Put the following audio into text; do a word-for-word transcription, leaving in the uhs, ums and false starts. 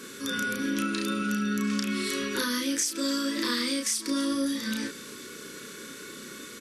I explode, I explode.